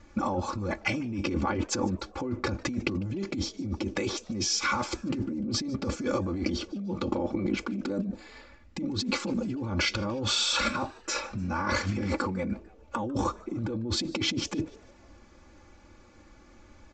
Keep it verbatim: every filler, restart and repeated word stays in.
auch nur einige Walzer- und Polka-Titel wirklich im Gedächtnis haften geblieben sind, dafür aber wirklich ununterbrochen gespielt werden. Die Musik von Johann Strauss hat Nachwirkungen, auch in der Musikgeschichte.